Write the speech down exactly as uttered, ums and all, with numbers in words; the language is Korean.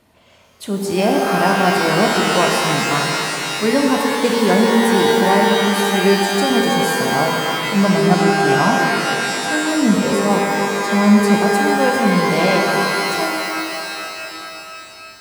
조지의 가라바조에 듣고 왔습니다. 물론 가족들이 여행지 드라이브 코스를 추천해 주셨어요. 한번 만나볼게요. 상무님께서 전 제가 청도에 사는데